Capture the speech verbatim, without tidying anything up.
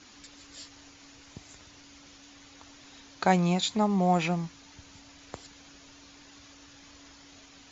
конечно можем